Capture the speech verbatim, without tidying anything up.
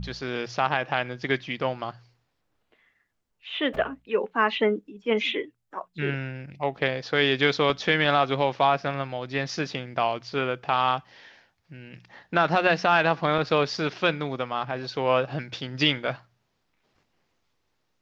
就是杀害他人的这个举动吗？是的，有发生一件事导致。嗯 ，OK， 所以也就是说，催眠蜡烛后发生了某件事情，导致了他，嗯，那他在杀害他朋友的时候是愤怒的吗？还是说很平静的？